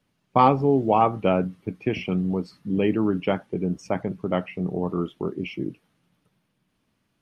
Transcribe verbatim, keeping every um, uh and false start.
Fazl Wavdud petition was later rejected and second production orders were issued.